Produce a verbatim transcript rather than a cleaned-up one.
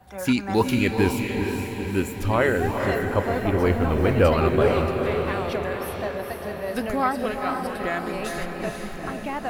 See, looking at this this tire that's just a couple feet away from the window, and I'm like, the car would have gotten damaged. I gather.